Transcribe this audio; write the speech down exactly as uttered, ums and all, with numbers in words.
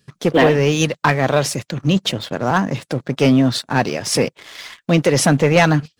que claro. puede ir a agarrarse a estos nichos, ¿verdad? Estos pequeños áreas, sí. Muy interesante, Diana.